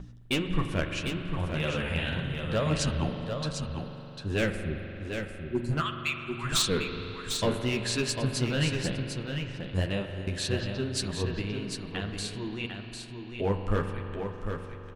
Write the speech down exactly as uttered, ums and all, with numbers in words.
Imperfection, Imperfection, on the other hand, does not, does not. Therefore, therefore, we cannot be more certain of the existence of, the of, existence anything, of anything than of the existence of a being absolutely, absolutely, or perfect, or perfect.